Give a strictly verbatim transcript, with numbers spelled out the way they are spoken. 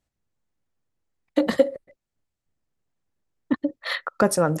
그것까진 안